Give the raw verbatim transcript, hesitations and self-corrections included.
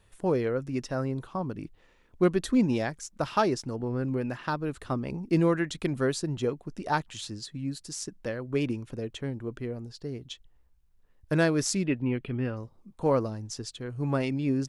foyer of the Italian comedy, where between the acts the highest noblemen were in the habit of coming in order to converse and joke with the actresses who used to sit there waiting for their turn to appear on the stage. And I was seated near Camille, Coraline's sister, whom I amused